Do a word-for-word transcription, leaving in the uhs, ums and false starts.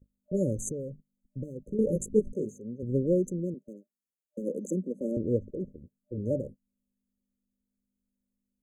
Now, sir, by clear expectations of the way to mentor, or exemplify illustration in the other.